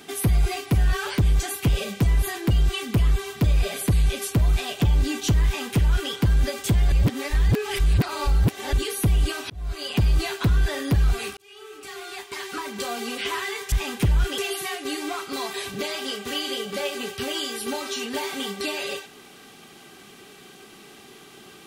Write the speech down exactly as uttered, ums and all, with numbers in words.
Baby, please, won't you let me get it?